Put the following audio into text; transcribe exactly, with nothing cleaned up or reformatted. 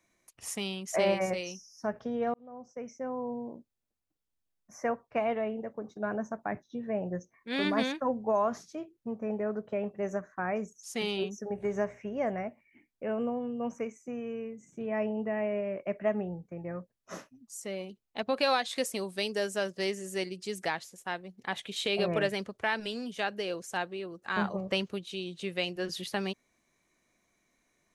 Sim, sei, É, sei. só que eu não sei se eu, se eu quero ainda continuar nessa parte de vendas. Por mais Uhum, que eu goste, entendeu, do que a empresa faz, porque sim. isso me desafia, né? Eu não, não sei se, se ainda é, é para mim, entendeu? Sei. É porque eu acho que assim, o vendas às vezes ele desgasta, sabe? Acho que chega, por É, exemplo, pra mim já deu, sabe? O, a- o uhum, tempo de, de vendas justamente.